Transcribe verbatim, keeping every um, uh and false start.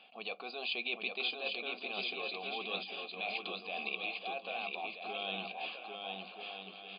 hogy a közönségépítésedet finanszírozó módon meg tudod tenni. Általában könyv, könyv, könyv.